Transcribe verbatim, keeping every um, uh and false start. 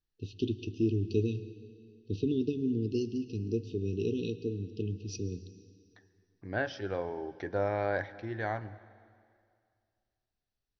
التفكير الكتير وكده، ففي موضوع من المواضيع دي كان جات في بالي، إيه رأيك كده نتكلم فيه سوا؟ ماشي لو كده، احكي لي عنه.